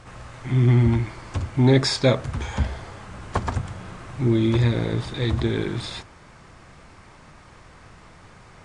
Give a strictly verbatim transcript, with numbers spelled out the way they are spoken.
Mm, next up, we have a div.